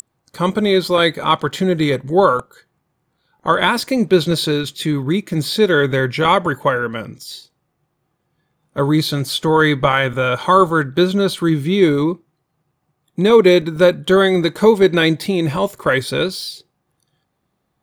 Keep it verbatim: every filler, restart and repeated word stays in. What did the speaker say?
Companies like Opportunity at Work are asking businesses to reconsider their job requirements. A recent story by the Harvard Business Review noted that during the COVID nineteen health crisis,